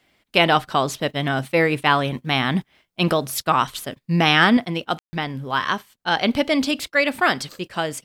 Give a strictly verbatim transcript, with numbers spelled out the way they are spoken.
Gandalf calls Pippin a very valiant man. Ingold scoffs at man, and the other men laugh. Uh, and Pippin takes great affront because